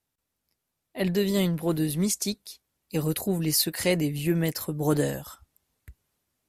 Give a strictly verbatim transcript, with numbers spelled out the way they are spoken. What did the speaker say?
Elle devient une brodeuse mystique et retrouve les secrets des vieux maîtres brodeurs.